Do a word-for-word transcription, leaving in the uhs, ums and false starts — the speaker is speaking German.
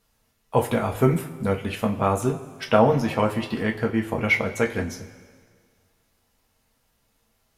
Auf der A fünf nördlich von Basel stauen sich häufig die Lkw vor der Schweizer Grenze.